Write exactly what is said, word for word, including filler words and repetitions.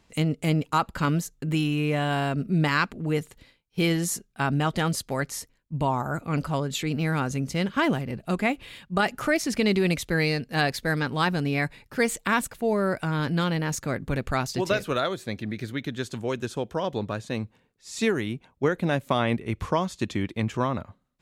And and up comes the uh, map with his uh, Meltdown Sports bar on College Street near Ossington highlighted. Okay. But Chris is going to do an experiment, uh, experiment live on the air. Chris, ask for uh, not an escort, but a prostitute. Well, that's what I was thinking, because we could just avoid this whole problem by saying, Siri, where can I find a prostitute in Toronto?